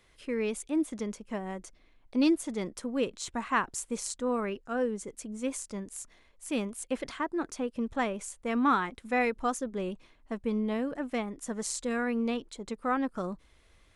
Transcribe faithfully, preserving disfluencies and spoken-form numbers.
curious incident occurred, an incident to which perhaps this story owes its existence, since if it had not taken place, there might very possibly have been no events of a stirring nature to chronicle.